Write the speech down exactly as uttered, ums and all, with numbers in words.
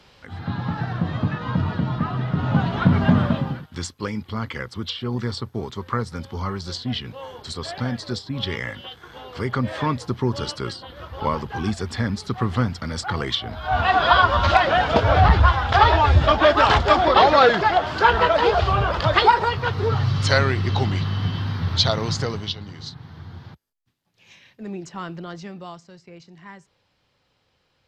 Displaying placards which show their support for President Buhari's decision to suspend the C J N, they confront the protesters while the police attempts to prevent an escalation. Terry Ikumi, Channels Television News. In the meantime, the Nigerian Bar Association has